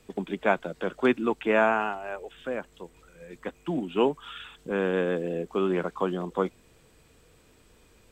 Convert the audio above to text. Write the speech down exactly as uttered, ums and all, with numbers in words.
complicata. Per quello che ha offerto eh, Gattuso, eh, quello di raccogliere un po' i